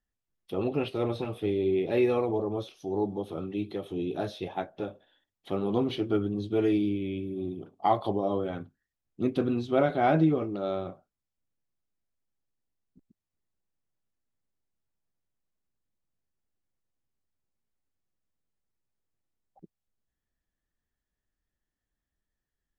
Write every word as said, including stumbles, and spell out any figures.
فممكن اشتغل مثلا في اي دوله بره مصر، في اوروبا، في امريكا، في اسيا حتى. فالموضوع مش هيبقى بالنسبه لي عقبه قوي يعني. انت بالنسبه لك عادي ولا؟